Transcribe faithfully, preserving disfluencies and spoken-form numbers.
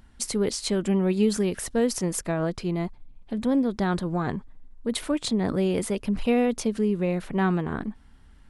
to which children were usually exposed in scarlatina have dwindled down to one, which fortunately is a comparatively rare phenomenon.